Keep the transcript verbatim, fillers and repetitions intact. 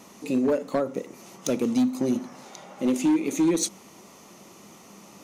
looking wet carpet, like a deep clean. And if you if you just